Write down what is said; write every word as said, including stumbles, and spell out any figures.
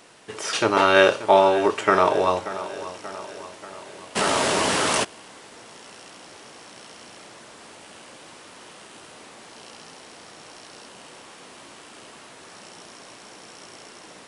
It's gonna all turn out well.